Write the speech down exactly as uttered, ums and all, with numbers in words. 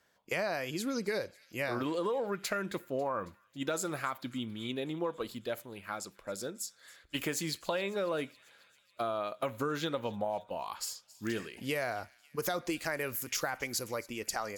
Yeah, he's really good. Yeah. A little return to form. He doesn't have to be mean anymore, but he definitely has a presence because he's playing a like uh, a version of a mob boss, really. Yeah, without the kind of the trappings of like the Italian